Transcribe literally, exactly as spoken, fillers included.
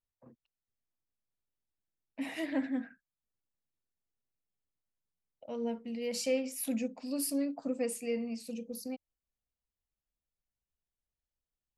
Olabilir. Ya şey sucuklusunun kuru fasulyenin sucuklusunun